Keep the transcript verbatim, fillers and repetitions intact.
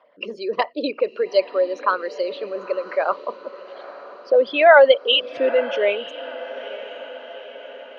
because you you could predict where this conversation was going to go. So here are the eight food and drinks.